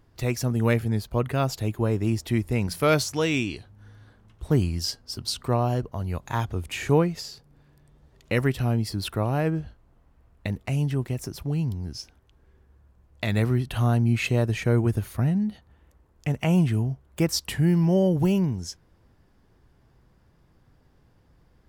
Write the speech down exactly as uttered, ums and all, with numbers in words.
take something away from this podcast, take away these two things. Firstly, please subscribe on your app of choice. Every time you subscribe, an angel gets its wings. And every time you share the show with a friend, an angel gets two more wings.